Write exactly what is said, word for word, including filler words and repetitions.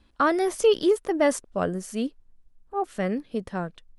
Honesty is the best policy, often he thought.